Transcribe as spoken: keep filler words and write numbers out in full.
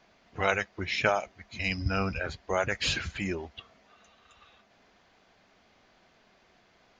Braddock was shot became known as Braddock's Field.